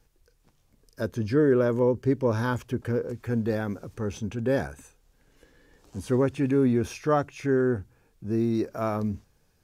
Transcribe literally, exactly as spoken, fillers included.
at the jury level, people have to co condemn a person to death. And so what you do, you structure the, um,